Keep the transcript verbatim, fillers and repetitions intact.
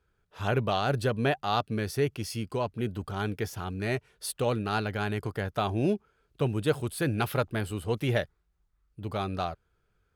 ہر بار جب میں آپ میں سے کسی کو اپنی دکان کے سامنے اسٹال نہ لگانے کو کہتا ہوں تو مجھے خود سے نفرت محسوس ہوتی ہے۔ (دکاندار)